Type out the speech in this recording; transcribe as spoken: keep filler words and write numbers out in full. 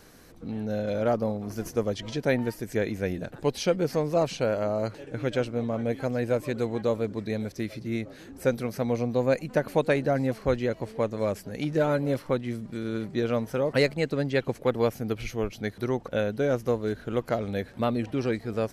radą zdecydować, gdzie ta inwestycja i za ile. Potrzeby są zawsze, a chociażby mamy kanalizację do budowy, budujemy w tej chwili centrum samorządowe i ta kwota idealnie wchodzi jako wkład własny. Idealnie wchodzi w bieżący rok, a jak nie, to będzie jako wkład własny do przyszłorocznych dróg dojazdowych, lokalnych. Mamy już dużo ich